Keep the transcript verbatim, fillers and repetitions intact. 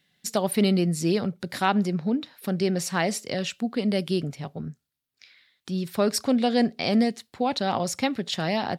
daraufhin in den See und begraben den Hund, von dem es heißt, er spuke in der Gegend herum. Die Volkskundlerin Annette Porter aus Cambridgeshire